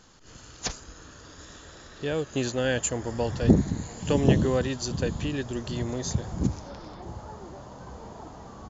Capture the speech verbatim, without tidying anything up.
Я вот не знаю, о чем поболтать. Кто мне говорит, затопили, другие мысли.